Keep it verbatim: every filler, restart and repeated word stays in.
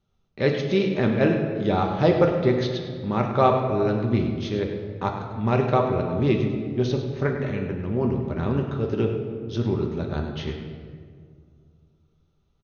H T M L یا hyper text mark up language چھِ اکھ مارک اپ لنگویج یۄسہٕ فرنٹ اینڈ نمونہٕ بناونہٕ خٲطرٕ ضرورت لگان چھِ۔